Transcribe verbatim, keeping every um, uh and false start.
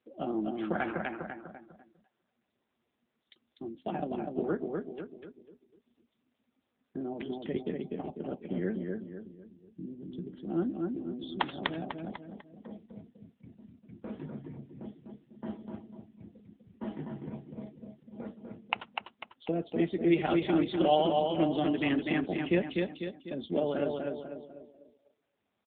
um, track on file import, and I'll just take it and pop it up here, move it to the front, and see how that. So that's basically how to install Crumbs On Demand sample kit, as well as